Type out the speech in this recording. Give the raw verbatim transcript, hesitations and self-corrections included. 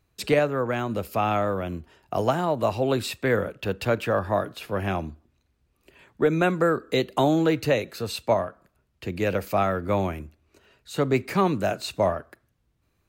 Let's gather around the fire and allow the Holy Spirit to touch our hearts for Him. Remember, it only takes a spark to get a fire going. So become that spark.